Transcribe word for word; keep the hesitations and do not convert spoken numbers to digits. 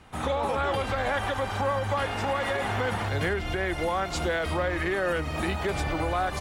Oh, that was a heck of a throw by Troy Aikman. And here's Dave Wannstedt right here, and he gets to relax.